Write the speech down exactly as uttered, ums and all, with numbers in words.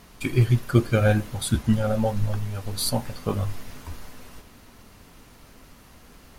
Monsieur Éric Coquerel, pour soutenir l'amendement numéro cent quatre-vingts.